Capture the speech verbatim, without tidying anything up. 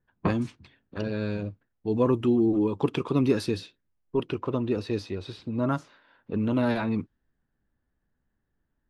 فاهم؟ آه وبرضو كرة القدم دي اساسي. كرة القدم دي اساسي اساسي ان انا ان انا يعني